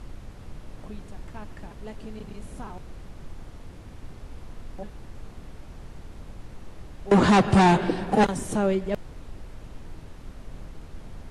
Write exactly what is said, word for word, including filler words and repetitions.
kuita kaka, lakini ni sawa. Hapa sawa.